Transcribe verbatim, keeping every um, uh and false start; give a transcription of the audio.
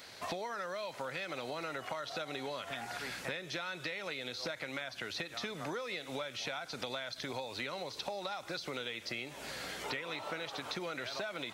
Four in a row for him in a one under par seventy-one. Then John Daly in his second Masters hit two brilliant wedge shots at the last two holes. He almost holed out this one at eighteen. Daly finished at two under seventy.